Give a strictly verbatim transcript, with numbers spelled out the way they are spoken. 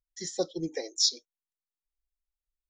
statunitensi.